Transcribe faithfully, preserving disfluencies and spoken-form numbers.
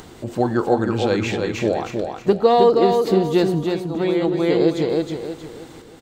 for your organization is what? The goal is to just just bring awareness.